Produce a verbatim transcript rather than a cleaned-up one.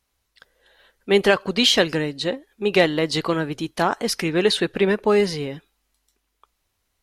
Mentre accudisce al gregge, Miguel legge con avidità e scrive le sue prime poesie.